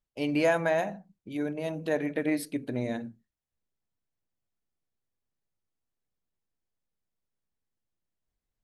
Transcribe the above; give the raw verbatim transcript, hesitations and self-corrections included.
India में union territories कितनी है?